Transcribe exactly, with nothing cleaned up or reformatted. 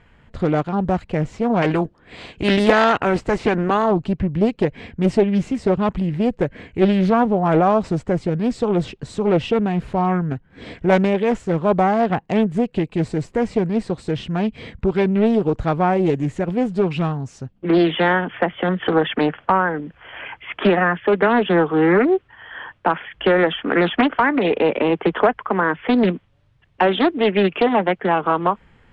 leur embarcation à l'eau. Il y a un stationnement au quai public, mais celui-ci se remplit vite et les gens vont alors se stationner sur le, sur le chemin Farm. La mairesse Robert indique que se stationner sur ce chemin pourrait nuire au travail des services d'urgence. Les gens stationnent sur le chemin Farm, ce qui rend ça dangereux parce que le, chemin, le chemin Farm est, est, est étroit pour commencer, mais ajoute des véhicules avec la remorque.